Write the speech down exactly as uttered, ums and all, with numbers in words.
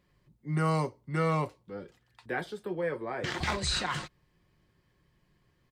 No, no. But that's just the way of life. I was shocked.